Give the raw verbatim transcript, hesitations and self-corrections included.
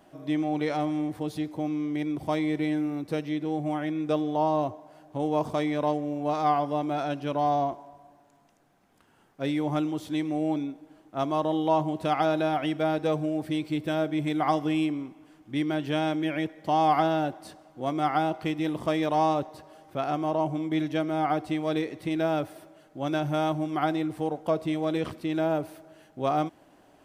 قدموا لأنفسكم من خير تجدوه عند الله هو خيرا وأعظم أجرا. أيها المسلمون، أمر الله تعالى عباده في كتابه العظيم بمجامع الطاعات ومعاقد الخيرات، فأمرهم بالجماعة والائتلاف ونهاهم عن الفرقة والاختلاف. وأم